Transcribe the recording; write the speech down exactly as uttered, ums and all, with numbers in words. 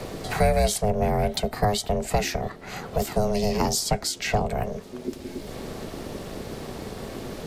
Previously married to Kirsten Fisher, with whom he has six children.